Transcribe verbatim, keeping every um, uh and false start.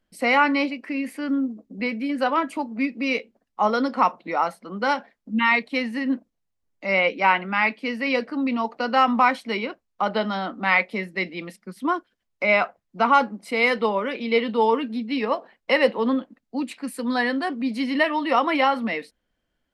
Seyhan Nehri kıyısın dediğin zaman çok büyük bir alanı kaplıyor aslında. Merkezin e, yani merkeze yakın bir noktadan başlayıp Adana merkez dediğimiz kısmı e, daha şeye doğru ileri doğru gidiyor. Evet, onun uç kısımlarında biciciler oluyor ama yaz mevsimi.